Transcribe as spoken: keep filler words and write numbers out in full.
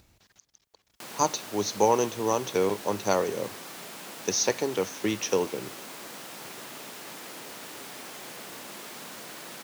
Hutt was born in Toronto, Ontario, the second of three children.